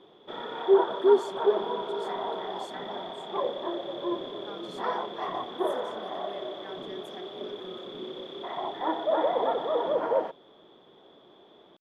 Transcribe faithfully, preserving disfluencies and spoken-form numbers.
更喜欢用这些不同的想法去让这些外力刺激你的胃，让这些菜变得更可口。